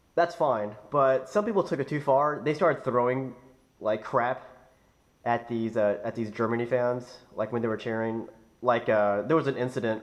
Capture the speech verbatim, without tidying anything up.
That's fine, but some people took it too far. They started throwing like crap at these uh, at these Germany fans, like when they were cheering. Like uh, there was an incident